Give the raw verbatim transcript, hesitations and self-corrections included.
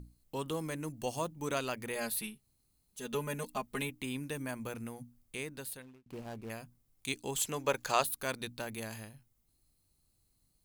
ਉਦੋਂ ਮੈਨੂੰ ਬਹੁਤ ਬੁਰਾ ਲੱਗ ਰਿਹਾ ਸੀ ਜਦੋਂ ਮੈਨੂੰ ਆਪਣੀ ਟੀਮ ਦੇ ਮੈਂਬਰ ਨੂੰ ਇਹ ਦੱਸਣ ਲਈ ਕਿਹਾ ਗਿਆ ਕਿ ਉਸ ਨੂੰ ਬਰਖਾਸਤ ਕਰ ਦਿੱਤਾ ਗਿਆ ਹੈ।